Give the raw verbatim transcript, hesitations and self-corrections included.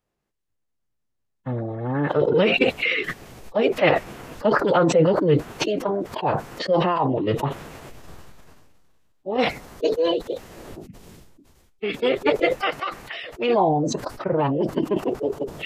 อ่าเออเอ้ยเอ้ยแต่ก็คือออนเซ็นก็คือที่ต้องถอดเสื้อผ้าหมดเลยปะโอ้ยไม่ลองสักครั้ง